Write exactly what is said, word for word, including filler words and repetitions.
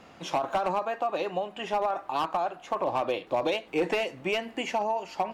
সরকার হবে, তবে মন্ত্রিসভার আকার ছোট হবে। তবে এতে বিএনপি সহ